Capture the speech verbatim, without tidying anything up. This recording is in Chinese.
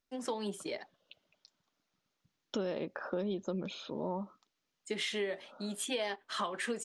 轻松一些。对，可以这么说，就是一切好处